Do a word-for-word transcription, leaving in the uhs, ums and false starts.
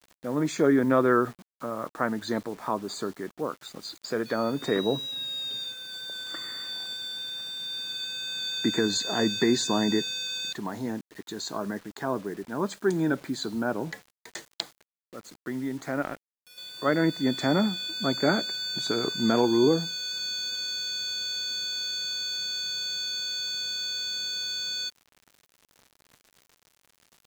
Now let me show you another uh, prime example of how this circuit works. Let's set it down on the table. Because I baselined it to my hand, it just automatically calibrated. Now let's bring in a piece of metal. Let's bring the antenna right underneath the antenna, like that. It's a metal ruler.